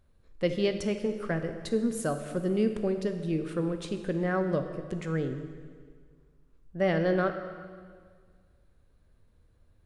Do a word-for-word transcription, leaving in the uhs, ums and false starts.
that he had taken credit to himself for the new point of view from which he could now look at the dream. Then, and not